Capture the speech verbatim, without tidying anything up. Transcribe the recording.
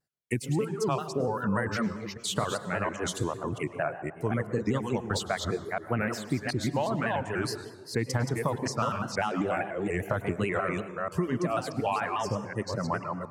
It's really tough for emerging startup managers to locate that. From like the deal flow perspective, when I speak to smaller managers, they tend to focus on value add effectively, or proving to us why it takes them one